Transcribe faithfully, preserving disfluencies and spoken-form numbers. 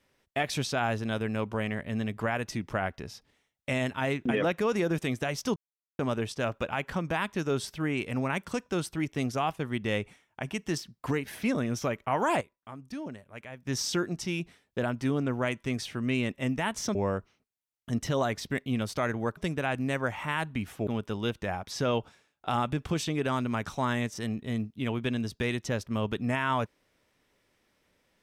exercise, another no-brainer, and then a gratitude practice. And I, yep. I let go of the other things. I still do some other stuff, but I come back to those three. And when I click those three things off every day, I get this great feeling. It's like, all right, I'm doing it. Like I have this certainty that I'm doing the right things for me. And and that's something for, until I experience, you know, started working that I'd never had before with the Lift app. So uh, I've been pushing it on to my clients, and and you know, we've been in this beta test mode, but now